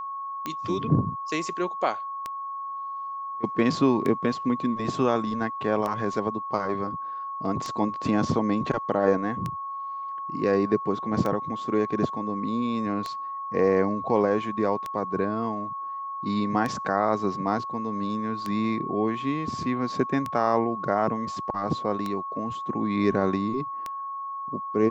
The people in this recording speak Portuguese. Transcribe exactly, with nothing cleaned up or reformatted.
e tudo sem se preocupar. Eu penso, eu penso muito nisso ali naquela reserva do Paiva, antes quando tinha somente a praia, né? E aí depois começaram a construir aqueles condomínios, é, um colégio de alto padrão, e mais casas, mais condomínios, e hoje, se você tentar alugar um espaço ali ou construir ali, o preço